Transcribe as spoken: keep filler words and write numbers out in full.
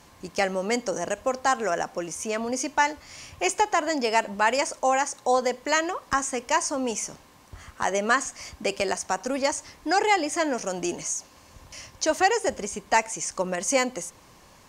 y que al momento de reportarlo a la policía municipal, esta tarda en llegar varias horas o de plano hace caso omiso, además de que las patrullas no realizan los rondines. Choferes de tricitaxis, comerciantes